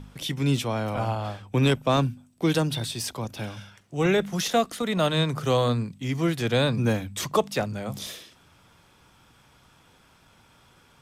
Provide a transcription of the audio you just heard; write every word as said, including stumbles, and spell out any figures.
기분이 좋아요. 아. 오늘 밤 꿀잠 잘 수 있을 것 같아요. 원래 보시락 소리 나는 그런 이불들은 네. 두껍지 않나요?